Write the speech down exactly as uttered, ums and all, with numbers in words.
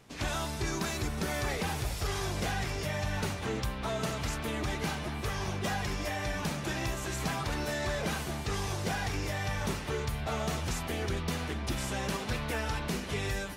Help you when you pray. We got the fruit, yeah, yeah. Fruit of the Spirit. We got the fruit, yeah, yeah. This is how we live. We got the fruit, yeah, yeah. The fruit of the Spirit, the gifts that only God can give.